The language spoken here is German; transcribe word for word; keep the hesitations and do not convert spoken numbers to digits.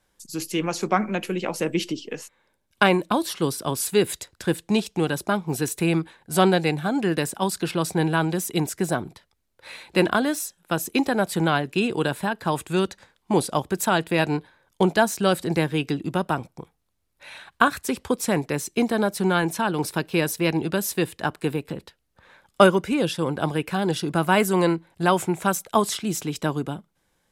System, was für Banken natürlich auch sehr wichtig ist. Ein Ausschluss aus SWIFT trifft nicht nur das Bankensystem, sondern den Handel des ausgeschlossenen Landes insgesamt. Denn alles, was international ge- oder verkauft wird, muss auch bezahlt werden. Und das läuft in der Regel über Banken. achtzig Prozent des internationalen Zahlungsverkehrs werden über SWIFT abgewickelt. Europäische und amerikanische Überweisungen laufen fast ausschließlich darüber.